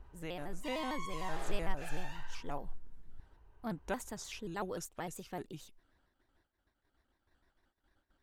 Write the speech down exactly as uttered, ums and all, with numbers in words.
sehr, sehr, sehr, sehr, sehr schlau. Und dass das schlau ist, weiß ich, weil ich